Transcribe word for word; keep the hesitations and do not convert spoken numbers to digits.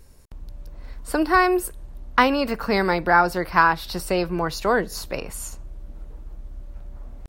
Sometimes I need to clear my browser cache to save more storage space.